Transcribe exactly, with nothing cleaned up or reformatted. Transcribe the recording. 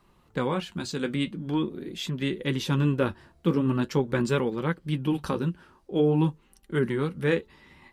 de var. Mesela bir bu şimdi Elişa'nın da durumuna çok benzer olarak bir dul kadın oğlu ölüyor ve